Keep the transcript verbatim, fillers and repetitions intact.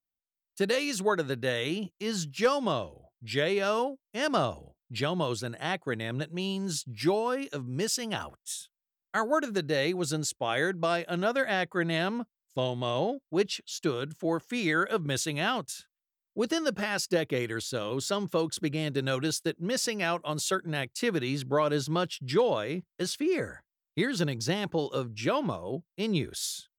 Today's word of the day is JOMO, J O M O. JOMO's an acronym that means joy of missing out. Our word of the day was inspired by another acronym, FOMO, which stood for fear of missing out. Within the past decade or so, some folks began to notice that missing out on certain activities brought as much joy as fear. Here's an example of JOMO in use.